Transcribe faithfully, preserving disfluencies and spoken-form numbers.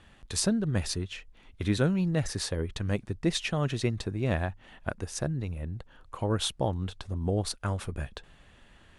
To send a message, it is only necessary to make the discharges into the air at the sending end correspond to the Morse alphabet.